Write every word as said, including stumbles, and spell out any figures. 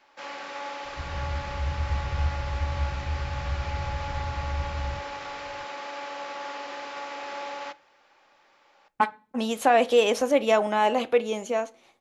A mí, sabes que esa sería una de las experiencias